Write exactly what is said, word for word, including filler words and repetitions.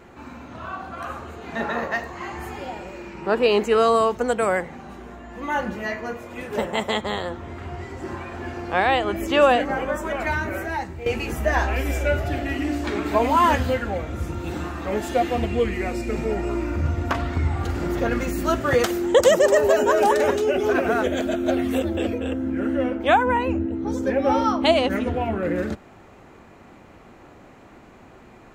Okay, Auntie Lola, open the door. Come on, Jack, let's do this. All right, let's do it. Remember what John said, baby steps. Baby steps to get used to it. Go on. Bigger ones. Don't step on the blue, you gotta step over. It's gonna be slippery. You're good. You're all right. Stand up. Hey, if Stand you... the wall right here.